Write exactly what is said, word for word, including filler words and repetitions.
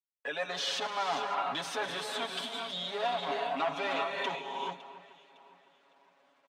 Elle est le chemin de celles et ceux qui hier n'avaient tout.